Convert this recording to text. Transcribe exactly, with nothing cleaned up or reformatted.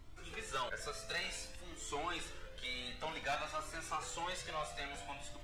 Visão. Essas três funções que estão ligadas às sensações que nós temos quando